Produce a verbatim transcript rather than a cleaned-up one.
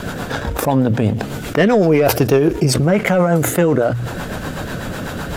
from the bin. Then all we have to do is make our own filter